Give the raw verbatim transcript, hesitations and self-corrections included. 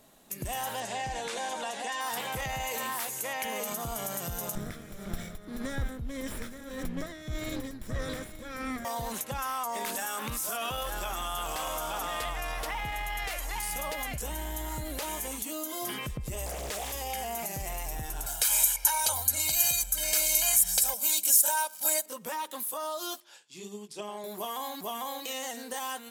Never had a love like I gave. Never missed a good thing until it's gone. gone. And I'm so gone. So I'm done loving you. Yeah. I don't need this, so we can stop with the back and forth. You don't want, want, and I